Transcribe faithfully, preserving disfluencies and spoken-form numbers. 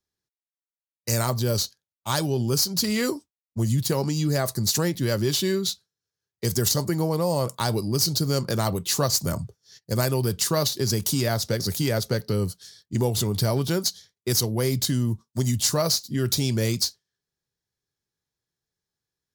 And I'll just, I will listen to you when you tell me you have constraints, you have issues. If there's something going on, I would listen to them and I would trust them. And I know that trust is a key aspect, it's a key aspect of emotional intelligence. It's a way to, when you trust your teammates,